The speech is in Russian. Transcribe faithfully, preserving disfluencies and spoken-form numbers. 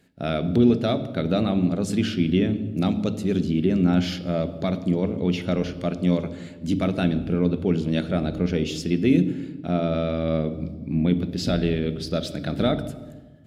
Был этап, когда нам разрешили, нам подтвердили, наш партнер, очень хороший партнер, Департамент природопользования и охраны окружающей среды, мы подписали государственный контракт,